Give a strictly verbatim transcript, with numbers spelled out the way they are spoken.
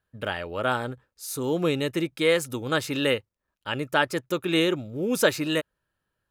ड्रायव्हरान स म्हयने तरी केंस धुंवनाशिल्ले आनी ताचे तकलेर मूस आशिल्ले.